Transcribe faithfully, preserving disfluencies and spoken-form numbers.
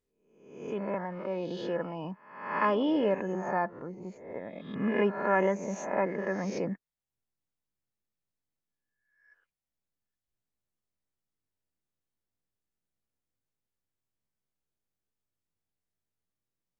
realmente dirigirme ahí y realizar pues, este, rituales ancestrales que te menciono.